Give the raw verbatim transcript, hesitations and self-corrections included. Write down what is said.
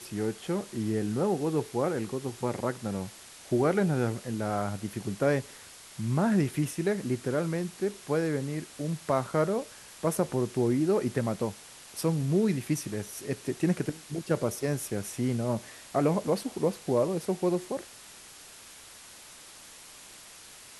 dieciocho y el nuevo God of War, el God of War Ragnarok. Jugarlo en, la- en las dificultades más difíciles, literalmente puede venir un pájaro, pasa por tu oído y te mató. Son muy difíciles. Este, tienes que tener mucha paciencia, sí, ¿no? Ah, ¿lo, lo has, lo has jugado esos God of War?